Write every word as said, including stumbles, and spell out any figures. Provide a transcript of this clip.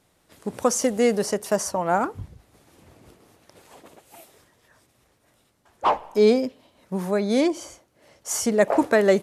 Vous procédez de cette façon-là. Et vous voyez, si la coupe elle a